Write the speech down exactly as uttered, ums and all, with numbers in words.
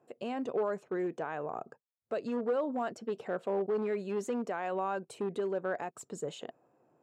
and or through dialogue. But you will want to be careful when you're using dialogue to deliver exposition.